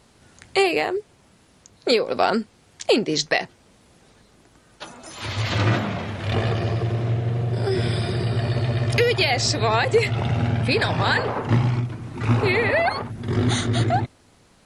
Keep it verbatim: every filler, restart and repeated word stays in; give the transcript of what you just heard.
Igen. Jól van. Indítsd be. Ügyes vagy. Finoman.